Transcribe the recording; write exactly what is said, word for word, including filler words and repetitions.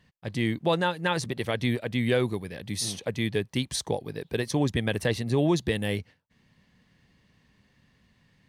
I do well now. Now it's a bit different. I do I do yoga with it. I do mm. I do the deep squat with it. But it's always been meditation. It's always been a